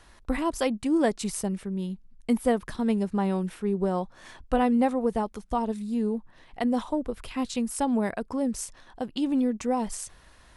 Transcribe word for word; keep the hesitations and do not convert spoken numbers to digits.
Perhaps I do let you send for me, instead of coming of my own free will, but I'm never without the thought of you, and the hope of catching somewhere a glimpse of even your dress.